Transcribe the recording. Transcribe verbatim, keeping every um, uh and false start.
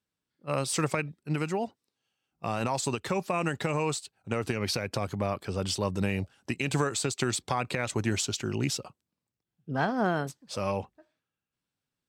uh, certified individual. Uh, and also the co-founder and co-host, another thing I'm excited to talk about because I just love the name, the Introvert Sisters podcast with your sister, Lisa. Ah. So